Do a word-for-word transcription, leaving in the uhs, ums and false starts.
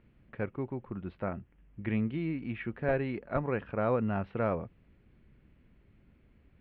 کەرکووک و کوردستان گرنگی ئیشوکاری ئەم ڕێکخراوە ناسراوە